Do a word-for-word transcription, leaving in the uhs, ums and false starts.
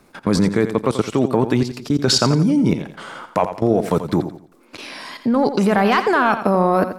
Возникает вопрос, что у кого-то есть какие-то сомнения по поводу? Ну, вероятно,